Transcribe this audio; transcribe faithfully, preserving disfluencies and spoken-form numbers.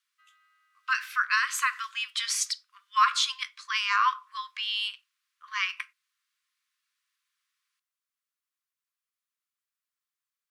But for us, I believe just watching it play out will be like